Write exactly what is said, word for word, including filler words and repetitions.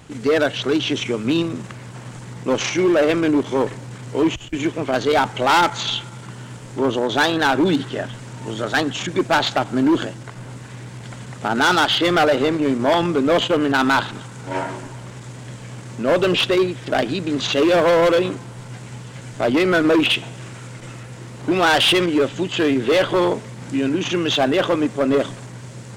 der Schleisches Yomim, no Schule Hemmenucho, euch zu suchen, für sie ein Platz, wo soll sein ein ruhiger, wo soll sein zugepasst auf Menuche. Vanan Hashem Alehem Yomim, benosso min Amachni. Nodem steht, Vahi bin Seyahorim, Vayom Moshe. Kuma Hashem Yofutzo Yivecho, Yonusu Mesanecho Miponecho.